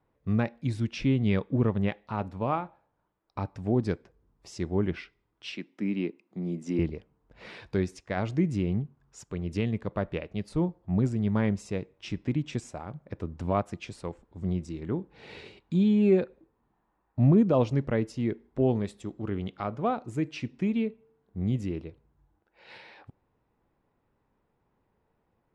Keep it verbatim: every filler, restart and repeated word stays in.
на изучение уровня А два отводят всего лишь четыре недели. То есть каждый день с понедельника по пятницу мы занимаемся четыре часа, это двадцать часов в неделю, и мы должны пройти полностью уровень А два за четыре недели.